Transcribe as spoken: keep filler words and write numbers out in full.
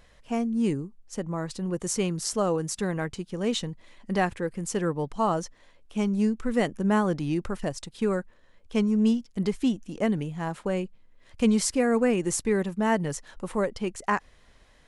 "Can you," said Marston with the same slow and stern articulation, and after a considerable pause, "can you prevent the malady you profess to cure? Can you meet and defeat the enemy halfway? Can you scare away the spirit of madness before it takes act?"